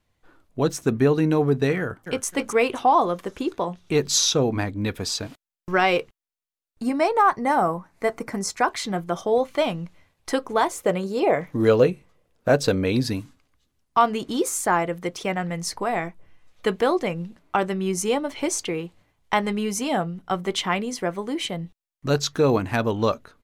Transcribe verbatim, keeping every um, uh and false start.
What's the building over there? It's the Great Hall of the People. It's so magnificent. Right. You may not know that the construction of the whole thing took less than a year. Really? That's amazing. On the east side of the Tiananmen Square, the building are the Museum of History and the Museum of the Chinese Revolution. Let's go and have a look.